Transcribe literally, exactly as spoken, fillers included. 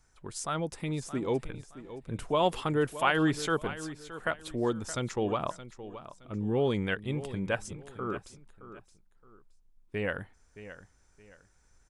were simultaneously opened, and twelve hundred fiery serpents crept toward the central well, unrolling their incandescent curves. There,